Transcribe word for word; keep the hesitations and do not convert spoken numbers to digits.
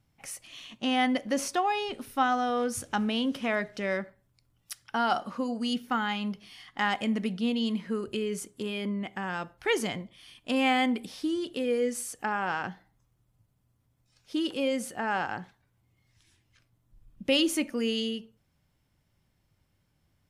And the story follows a main character uh, who we find uh, in the beginning, who is in uh, prison, and he is uh, he is uh, basically